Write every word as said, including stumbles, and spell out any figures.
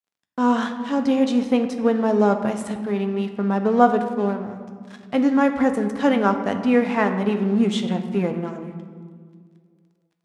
Ah, how dared you think to win my love by separating me from my beloved Florimond, and in my presence cutting off that dear hand that even you should have feared and honored?